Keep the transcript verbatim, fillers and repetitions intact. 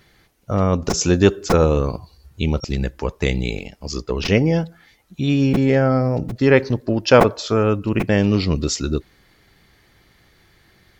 а, да следят а, имат ли неплатени задължения и а, директно получават, а, дори не е нужно да следят